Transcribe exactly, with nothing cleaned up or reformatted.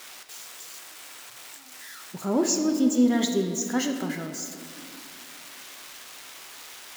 У кого сегодня день рождения, скажи, пожалуйста.